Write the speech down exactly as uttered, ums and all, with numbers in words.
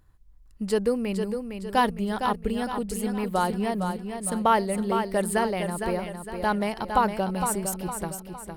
ਜਦੋਂ ਮੈਨੂੰ ਘਰ ਦੀਆਂ ਆਪਣੀਆਂ ਕੁੱਝ ਜ਼ਿੰਮੇਵਾਰੀਆਂ ਨੂੰ ਸੰਭਾਲਣ ਲਈ ਕਰਜ਼ਾ ਲੈਣਾ ਪਿਆ ਤਾਂ ਮੈਂ ਅਭਾਗਾ ਮਹਿਸੂਸ ਕੀਤਾ।